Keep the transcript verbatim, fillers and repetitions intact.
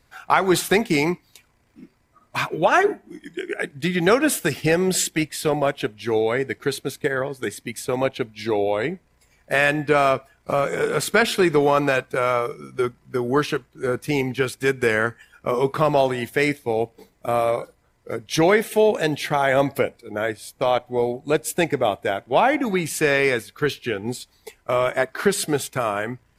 I was thinking, why did you notice the hymns speak so much of joy? The Christmas carols, they speak so much of joy. And uh, uh, especially the one that uh, the, the worship uh, team just did there, uh, O Come All Ye Faithful, uh, uh, joyful and triumphant. And I thought, well, let's think about that. Why do we say as Christians uh, at Christmas time,